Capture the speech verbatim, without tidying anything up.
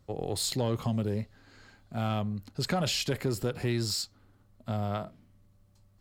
or, or slow comedy. Um, his kind of shtick is that he's uh,